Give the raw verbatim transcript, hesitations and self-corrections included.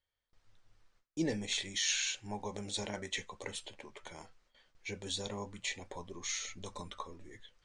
Ile, myślisz, mogłabym zarabiać jako prostytutka, żeby zarobić na podróż dokądkolwiek?